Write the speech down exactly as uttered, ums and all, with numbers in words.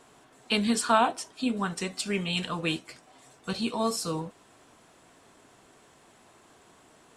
In his heart, he wanted to remain awake, but he also